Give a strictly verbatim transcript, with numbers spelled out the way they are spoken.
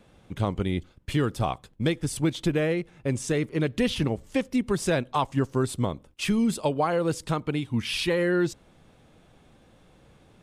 company, Pure Talk. Make the switch today and save an additional fifty percent off your first month. Choose a wireless company who shares